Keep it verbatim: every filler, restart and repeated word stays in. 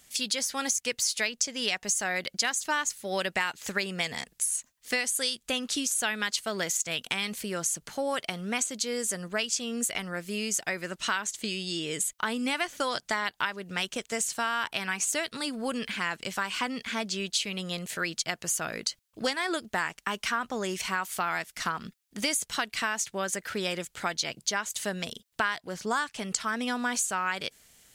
If you just want to skip straight to the episode, just fast forward about three minutes. Firstly, thank you so much for listening and for your support and messages and ratings and reviews over the past few years. I never thought that I would make it this far, and I certainly wouldn't have if I hadn't had you tuning in for each episode. When I look back, I can't believe how far I've come. This podcast was a creative project just for me, but with luck and timing on my side, it